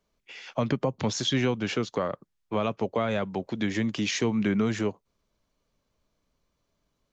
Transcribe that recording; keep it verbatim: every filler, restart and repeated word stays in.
On ne peut pas penser ce genre de choses, quoi. Voilà pourquoi il y a beaucoup de jeunes qui chôment de nos jours.